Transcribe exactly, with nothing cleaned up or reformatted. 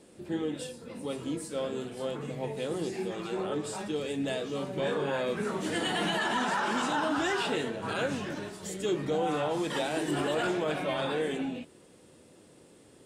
pretty much what he felt is what the whole family was feeling. And I'm still in that little bubble of he's, he's in remission. I'm still going on with that and loving my father and